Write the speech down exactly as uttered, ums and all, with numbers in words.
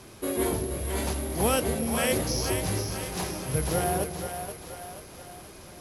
What makes the grass